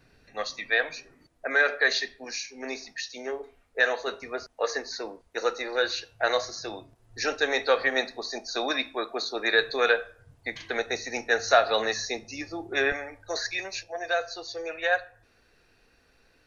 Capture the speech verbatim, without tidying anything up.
que nós tivemos, a maior queixa que os municípios tinham eram relativas ao centro de saúde e relativas à nossa saúde. Juntamente, obviamente, com o centro de saúde e com a, com a sua diretora, que também tem sido incansável nesse sentido, eh, conseguirmos uma unidade de saúde familiar